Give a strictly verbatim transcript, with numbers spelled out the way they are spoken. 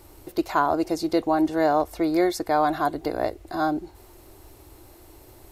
fifty cal because you did one drill three years ago on how to do it. Um,